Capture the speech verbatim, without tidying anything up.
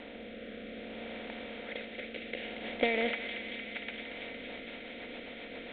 Where the freak it go? There it is.